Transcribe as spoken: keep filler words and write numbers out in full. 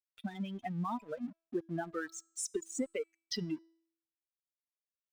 planning and modeling with numbers specific to Newton.